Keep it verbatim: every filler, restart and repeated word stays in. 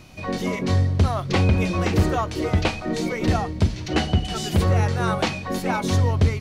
Yeah, uh, get laced up, kid. Straight up. I'm the Staten Island, South Shore, baby.